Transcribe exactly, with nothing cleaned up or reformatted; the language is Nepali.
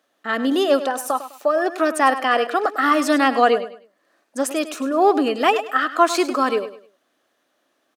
हामीले एउटा सफल प्रचार कार्यक्रम आयोजना गर्यौं जसले ठुलो भिडलाई आकर्षित गर्यो।